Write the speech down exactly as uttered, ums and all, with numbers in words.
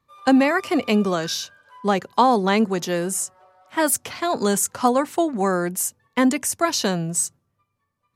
American English, like all languages, has countless colorful words and expressions.